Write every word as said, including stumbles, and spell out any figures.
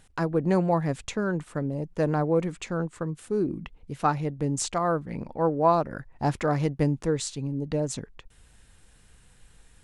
I would no more have turned from it than I would have turned from food if I had been starving, or water after I had been thirsting in the desert.